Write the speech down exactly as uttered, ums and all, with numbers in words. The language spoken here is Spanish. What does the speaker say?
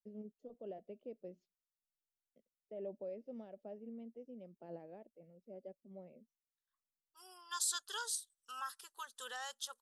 Es un chocolate que pues te lo puedes tomar fácilmente sin empalagarte, no sé allá cómo es. Mm, Nosotros, más que cultura de chocolate,